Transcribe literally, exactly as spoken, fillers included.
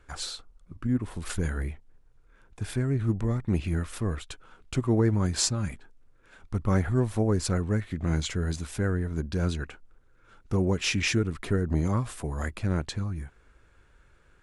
Yes, a beautiful fairy. The fairy who brought me here first took away my sight, but by her voice I recognized her as the fairy of the desert, though what she should have carried me off for I cannot tell you.